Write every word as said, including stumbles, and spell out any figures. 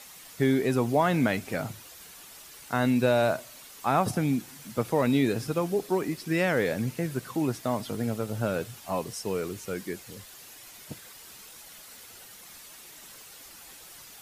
who is a winemaker. And uh, I asked him before I knew this, I said, oh, what brought you to the area? And he gave the coolest answer I think I've ever heard. Oh, the soil is so good here.